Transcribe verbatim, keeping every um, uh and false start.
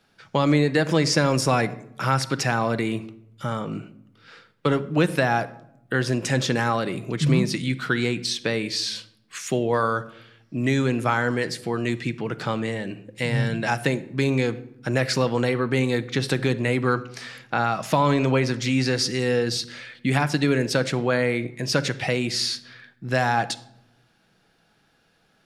Well, I mean, it definitely sounds like hospitality. Um, but with that, there's intentionality, which mm-hmm. means that you create space for new environments, for new people to come in. And mm-hmm. I think being a, a next level neighbor, being a, just a good neighbor, uh, following the ways of Jesus is you have to do it in such a way, in such a pace that